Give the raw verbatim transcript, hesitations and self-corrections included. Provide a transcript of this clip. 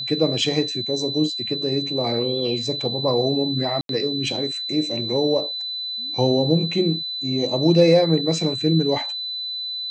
كده مشاهد في كذا جزء كده يطلع ازيك يا بابا وهو امي عامله ايه ومش عارف ايه. فاللي هو هو ممكن ي- ابوه ده يعمل مثلا فيلم لوحده.